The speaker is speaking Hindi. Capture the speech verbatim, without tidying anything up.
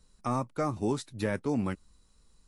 आपका होस्ट जैतो मन